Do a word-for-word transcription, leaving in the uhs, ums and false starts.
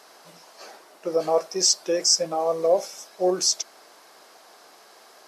To the northeast takes in all of Old St.